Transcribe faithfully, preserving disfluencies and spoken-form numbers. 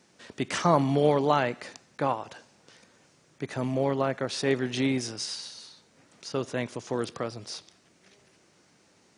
become more like God, become more like our Savior Jesus. So thankful for His presence.